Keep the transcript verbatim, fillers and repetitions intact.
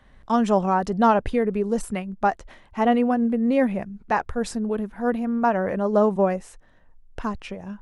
Enjolras did not appear to be listening, but had anyone been near him, that person would have heard him mutter in a low voice, "Patria."